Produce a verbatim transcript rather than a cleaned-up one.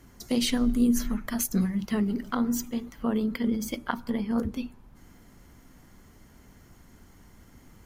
Special deals for customers returning unspent foreign currency after a holiday.